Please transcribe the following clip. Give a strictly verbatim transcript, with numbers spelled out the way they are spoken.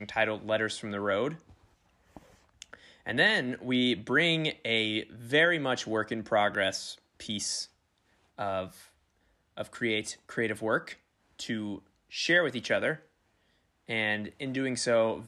titled Letters from the Road. And then we bring a very much work in progress piece of, of create creative work to share with each other. And in doing so,